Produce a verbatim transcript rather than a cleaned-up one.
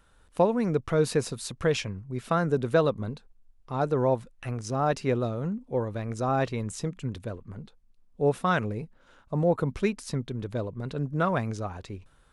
Following the process of suppression, we find the development either of anxiety alone or of anxiety and symptom development, or finally, a more complete symptom development and no anxiety.